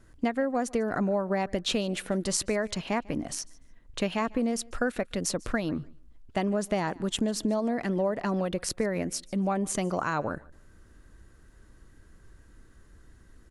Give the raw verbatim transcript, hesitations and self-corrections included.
Never was there a more rapid change from despair to happiness, to happiness perfect and supreme, than was that which Miss Milner and Lord Elmwood experienced in one single hour.